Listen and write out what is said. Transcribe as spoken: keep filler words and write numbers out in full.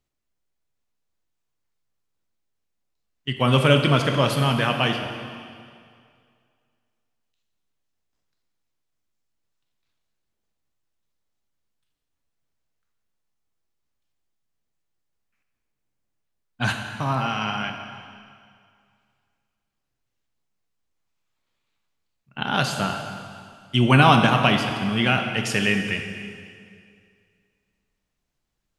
¿Y cuándo fue la última vez que probaste una bandeja paisa? Ah, ah, está. Y buena bandeja paisa, que uno diga excelente.